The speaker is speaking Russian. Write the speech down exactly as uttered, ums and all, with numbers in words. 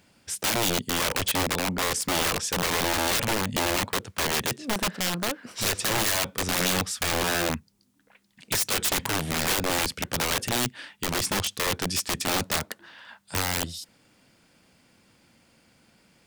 с Таней, и я очень долго смеялся, довольно нервно, и не мог в это поверить. Это правда? Затем я позвонил своему источнику в ВУЗе, одному из преподавателей, и выяснил, что это действительно так.